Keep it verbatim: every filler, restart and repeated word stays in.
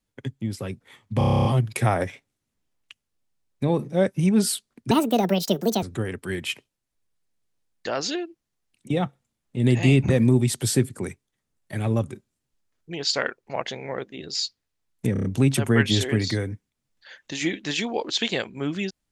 He was like, Bankai. No, uh, he was. It has a good abridged too. Bleach has great abridged. Does it? Yeah, and they Dang. did that movie specifically, and I loved it. I need to start watching more of these. Yeah, Bleach abridged is pretty good. Did you? Did you? Speaking of movies.